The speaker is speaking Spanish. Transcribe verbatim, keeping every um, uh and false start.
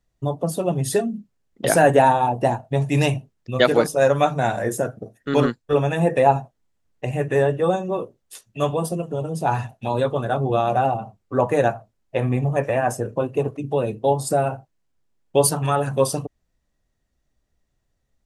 no pasó la misión. O Ya, sea, ya, ya, me obstiné. No ya quiero fue. saber más nada, exacto. Ujú. Por, por lo menos en G T A. En G T A yo vengo, no puedo hacer lo primero, o sea, me voy a poner a jugar a lo que era. El mismo G T A, hacer cualquier tipo de cosa, cosas malas, cosas